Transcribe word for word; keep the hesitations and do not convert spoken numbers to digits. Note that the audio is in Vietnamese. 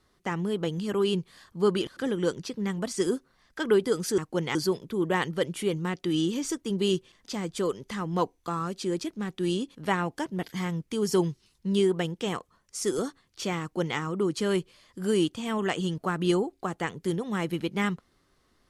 tám mươi bánh heroin vừa bị các lực lượng chức năng bắt giữ. Các đối tượng sử dụng thủ đoạn vận chuyển ma túy hết sức tinh vi, trà trộn thảo mộc có chứa chất ma túy vào các mặt hàng tiêu dùng như bánh kẹo, sữa, trà, quần áo, đồ chơi, gửi theo loại hình quà biếu, quà tặng từ nước ngoài về Việt Nam.